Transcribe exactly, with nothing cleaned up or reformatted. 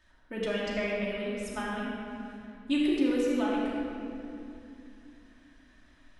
rejoined Harry Maylie, smiling. "You can do as you like."